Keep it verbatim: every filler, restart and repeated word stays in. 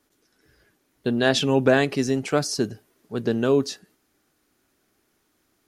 The National Bank is entrusted with the note